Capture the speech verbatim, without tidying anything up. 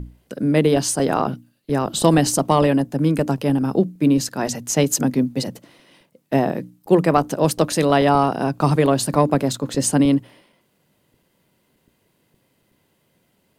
mediassa ja, ja somessa paljon, että minkä takia nämä uppiniskaiset seitsemänkymppiset kulkevat ostoksilla ja kahviloissa, kauppakeskuksissa, niin